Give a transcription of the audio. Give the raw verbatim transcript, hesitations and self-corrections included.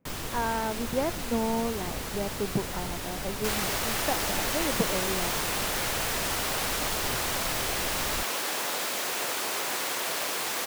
Uh, we didn't know like where to book our hotel. As in, we thought that when we book early, right?